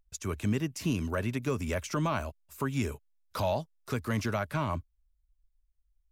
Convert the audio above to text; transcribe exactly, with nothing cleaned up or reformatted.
to a committed team ready to go the extra mile for you. Call, click Grainger dot com.